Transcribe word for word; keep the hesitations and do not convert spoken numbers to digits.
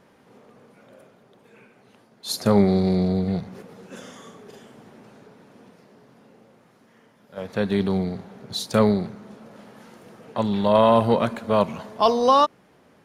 استووا اعتدلوا استووا الله أكبر الله